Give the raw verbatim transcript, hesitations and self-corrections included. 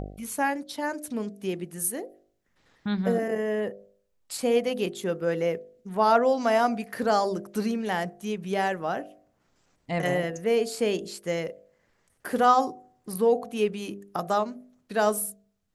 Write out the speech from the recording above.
Disenchantment diye bir dizi. Hı hı. Ee, şeyde geçiyor böyle var olmayan bir krallık. Dreamland diye bir yer var. Ee, Evet. Ve şey işte Kral Zog diye bir adam biraz